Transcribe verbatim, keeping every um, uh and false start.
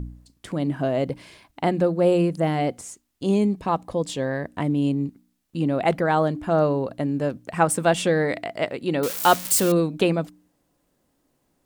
twinhood and the way that in pop culture, I mean, you know, Edgar Allan Poe and the House of Usher, uh, you know, up to Game of